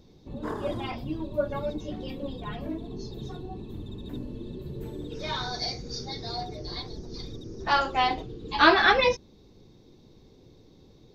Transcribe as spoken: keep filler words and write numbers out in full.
That you were going to give me diamonds or something? Yeah, it's ten dollars for diamonds. Oh, okay. I'm, I'm gonna